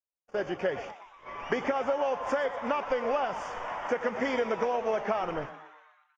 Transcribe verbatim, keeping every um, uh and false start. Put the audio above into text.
education, because it will take nothing less to compete in the global economy.